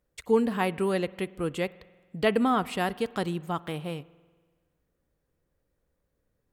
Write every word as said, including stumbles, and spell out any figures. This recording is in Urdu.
کنڈ ہائیڈرو الیکٹرک پروجیکٹ ڈڈما آبشار کے قریب واقع ہے۔